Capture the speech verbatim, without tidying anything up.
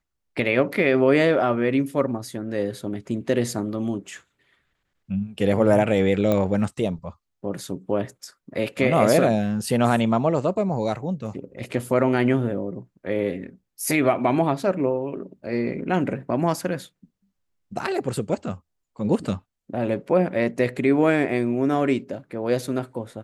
Creo que voy a, a ver información de eso, me está interesando mucho, Mm, ¿Quieres volver a revivir los buenos tiempos? por supuesto. Es Bueno, que a ver, eso, eh, si nos animamos los dos podemos jugar juntos. es que fueron años de oro. Eh, sí, va- vamos a hacerlo, eh, Lanre, vamos a hacer eso. Dale, por supuesto, con gusto. Dale, pues, eh, te escribo en, en una horita que voy a hacer unas cosas.